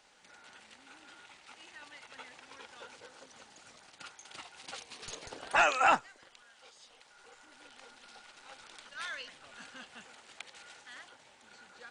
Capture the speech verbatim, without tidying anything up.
Ah! Sorry.